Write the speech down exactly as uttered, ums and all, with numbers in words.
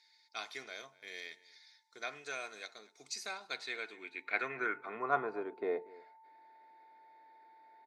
아, 기억나요? 예. 그 남자는 약간 복지사 같이 해 가지고 이제 가정들 방문하면서 이렇게